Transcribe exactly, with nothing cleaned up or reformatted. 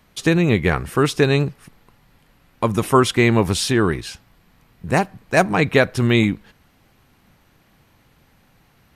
First inning again. First inning of the first game of a series. That that might get to me